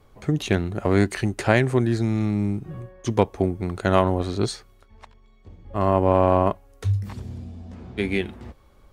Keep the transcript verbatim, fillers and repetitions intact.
Pünktchen. Aber wir kriegen keinen von diesen Superpunkten. Keine Ahnung, was es ist. Aber wir gehen.